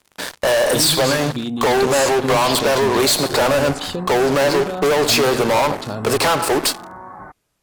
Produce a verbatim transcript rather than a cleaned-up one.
Uh, in swimming, gold medal, bronze medal, Reece McClenaghan, gold medal, we all cheered them on, but they can't vote.